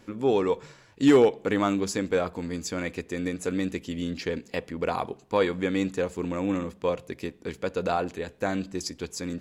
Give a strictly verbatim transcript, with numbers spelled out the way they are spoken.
il volo. Io rimango sempre della convinzione che tendenzialmente chi vince è più bravo. Poi ovviamente la Formula uno è uno sport che rispetto ad altri ha tante situazioni